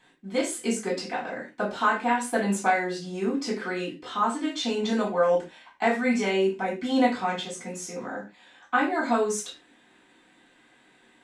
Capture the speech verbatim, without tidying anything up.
This is Good Together, the podcast that inspires you to create positive change in the world every day by being a conscious consumer. I'm your host,